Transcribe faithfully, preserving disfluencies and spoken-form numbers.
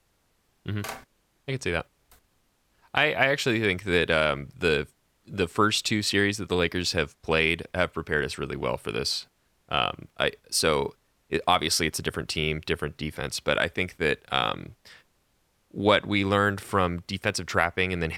Mm-hmm. I can see that. I, I actually think that um, the the first two series that the Lakers have played have prepared us really well for this. Um, I so it, obviously it's a different team, different defense, but I think that um, what we learned from defensive trapping and then